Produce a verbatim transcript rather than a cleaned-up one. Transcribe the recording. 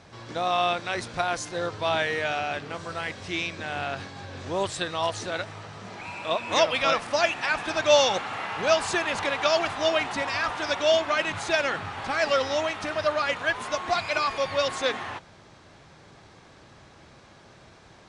Uh, nice pass there by uh, number nineteen, uh, Wilson, all set up. Oh, we, oh, got, we got a fight after the goal. Wilson is going to go with Lewington after the goal, right in center. Tyler Lewington with the right, rips the bucket off of Wilson.